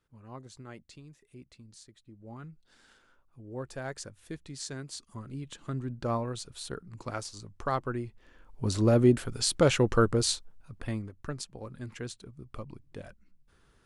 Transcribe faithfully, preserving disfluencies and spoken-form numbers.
On August nineteenth, eighteen sixty-one, a war tax of fifty cents on each hundred dollars of certain classes of property was levied for the special purpose of paying the principal and interest of the public debt.